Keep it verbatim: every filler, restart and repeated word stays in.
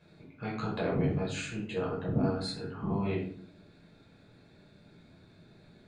Eye contact with a stranger on the bus and hold it